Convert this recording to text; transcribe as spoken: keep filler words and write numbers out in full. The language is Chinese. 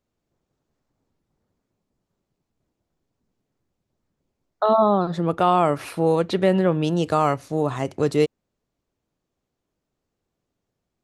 哦，什么高尔夫，这边那种迷你高尔夫，我还我觉得